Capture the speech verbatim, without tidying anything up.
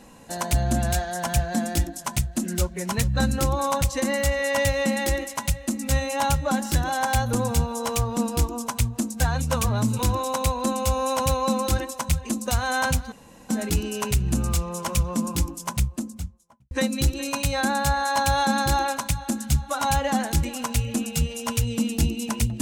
Lo que en esta noche me ha pasado, tanto amor y tanto cariño. Tenía